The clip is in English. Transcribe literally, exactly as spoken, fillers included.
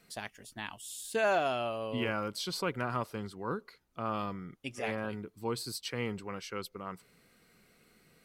actress now. So yeah, it's just like not how things work. Um, exactly. And voices change when a show's been on.